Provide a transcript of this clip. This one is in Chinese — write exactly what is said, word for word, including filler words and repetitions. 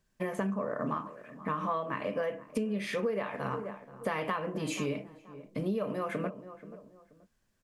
人三口人嘛，然后买一个经济实惠点的，在大温地区，你有没有什么